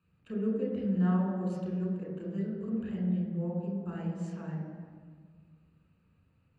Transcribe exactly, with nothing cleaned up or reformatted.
To look at him now was to look at the little companion walking by his side.